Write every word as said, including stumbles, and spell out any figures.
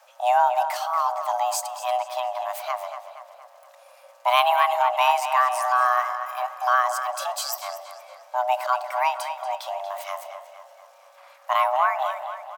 You will be called the least in the kingdom of heaven. But anyone who obeys God's law and laws and teaches them will be called great in the kingdom of heaven. But I warn you